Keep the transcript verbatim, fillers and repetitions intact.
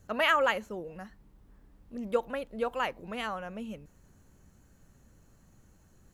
แต่ไม่เอาไหล่สูงนะมันยกไม่ยกไหล่กูไม่เอานะไม่เห็น